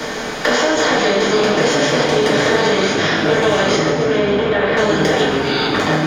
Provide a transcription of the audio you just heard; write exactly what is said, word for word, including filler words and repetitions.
Gallent hefyd fod yn gysylltiedig â chrefydd, marwolaeth neu hyd yn oed helen.